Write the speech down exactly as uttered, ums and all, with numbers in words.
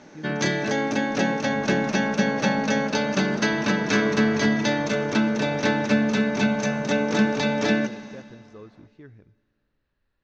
Deafens those who hear him.